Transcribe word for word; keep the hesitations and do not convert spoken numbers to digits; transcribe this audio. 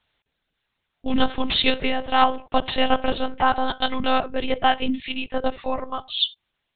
Una funció teatral pot ser representada en una varietat infinita de formes.